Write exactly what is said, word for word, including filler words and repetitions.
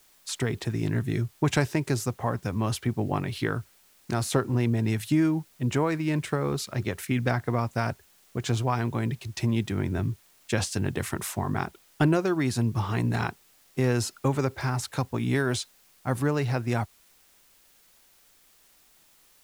straight to the interview, which I think is the part that most people want to hear. Now, certainly many of you enjoy the intros. I get feedback about that, which is why I'm going to continue doing them just in a different format. Another reason behind that is over the past couple years, I've really had the opportunity